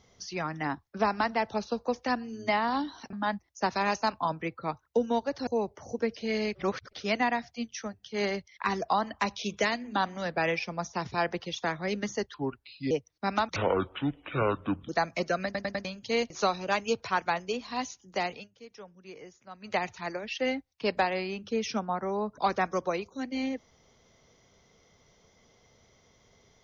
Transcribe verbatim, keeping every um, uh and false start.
یا نه؟ و من در پاسخ گفتم نه، من سفر هستم آمریکا. اون موقع تا خب خوبه که ترکیه نرفتین، چون که الان اکیداً ممنوعه برای شما سفر به کشورهایی مثل ترکیه. و من تعجب کرده بودم ادامه این که ظاهراً یه پرونده هست در اینکه جمهوری اسلامی در تلاشه که برای اینکه شما رو آدم ربایی کنه.